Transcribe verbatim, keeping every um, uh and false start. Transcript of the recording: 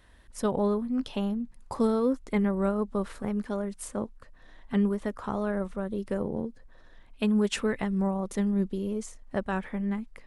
So Olwen came, clothed in a robe of flame-colored silk, and with a collar of ruddy gold, in which were emeralds and rubies, about her neck.